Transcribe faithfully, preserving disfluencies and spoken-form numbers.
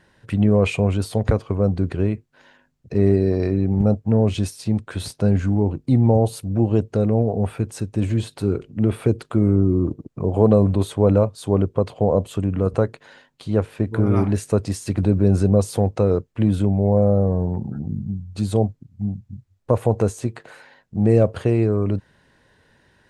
L'opinion a changé cent quatre-vingts degrés. Et maintenant, j'estime que c'est un joueur immense, bourré de talent. En fait, c'était juste euh, le fait que Ronaldo soit là, soit le patron absolu de l'attaque, qui a fait que les Voilà. statistiques de Benzema sont euh, plus ou moins, euh, disons, pas fantastiques. Mais après, euh, le